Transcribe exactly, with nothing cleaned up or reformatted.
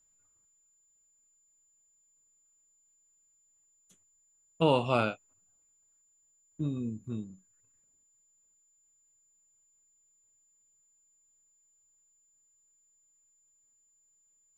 ああ、はい。うん、うん。